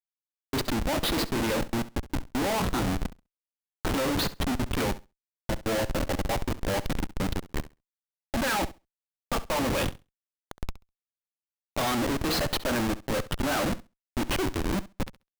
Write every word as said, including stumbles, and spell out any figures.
To watch this video, your hand close to the jug of water or bottle of water in front of you. Now, not gone away. On if this experiment works well, which should do,